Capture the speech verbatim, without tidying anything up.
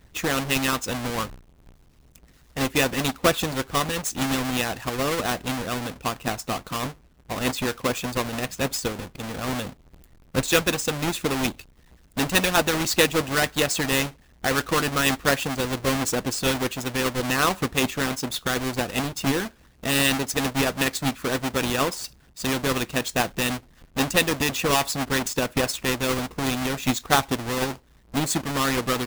Patreon hangouts, and more. And if you have any questions or comments, email me at hello at in your element podcast dot com. I'll answer your questions on the next episode of In Your Element. Let's jump into some news for the week. Nintendo had their rescheduled Direct yesterday. I recorded my impressions as a bonus episode, which is available now for Patreon subscribers at any tier, and it's going to be up next week for everybody else, so you'll be able to catch that then. Nintendo did show off some great stuff yesterday, though, including Yoshi's Crafted World, New Super Mario Bros.